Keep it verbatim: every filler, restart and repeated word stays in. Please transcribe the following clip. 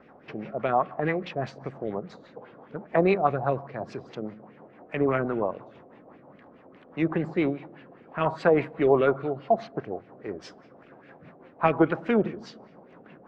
about N H S performance than any other healthcare system anywhere in the world. You can see how safe your local hospital is, how good the food is,